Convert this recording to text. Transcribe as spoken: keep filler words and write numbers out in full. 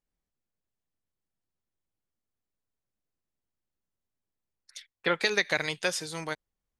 Creo que el de carnitas es un buen.